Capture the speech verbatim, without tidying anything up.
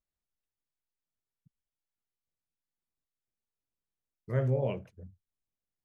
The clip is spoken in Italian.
Tre volte.